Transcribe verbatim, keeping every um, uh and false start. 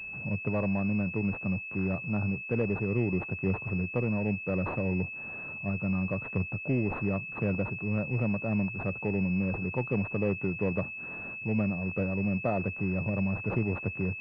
Olette varmaan nimen tunnistanutkin ja nähnyt televisioruuduistakin, joskus oli Torinon olympialaisissa ollut aikanaan kaksituhattakuusi ja sieltä sitten useammat M M-kisat kolunut mies. Eli kokemusta löytyy tuolta lumen alta ja lumen päältäkin ja varmaan sitä sivustakin.